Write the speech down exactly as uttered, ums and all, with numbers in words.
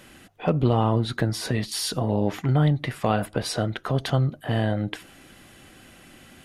Her blouse consists of ninety-five percent cotton and